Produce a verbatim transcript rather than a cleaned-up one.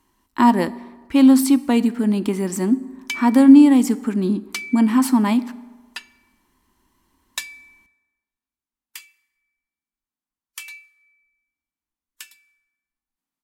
आरो फेल'शिप बायदिफोरनि गेजेरजों हादोरनि रायजोफोरनि मोनहासनाय